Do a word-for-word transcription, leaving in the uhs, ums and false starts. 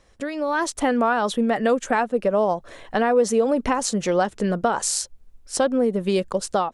During the last ten miles, we met no traffic at all, and I was the only passenger left in the bus. Suddenly, the vehicle stopped.